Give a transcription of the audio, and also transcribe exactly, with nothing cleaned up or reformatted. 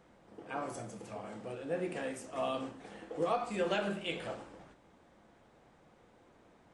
our sense of time, but in any case, um, we're up to the eleventh Ikar.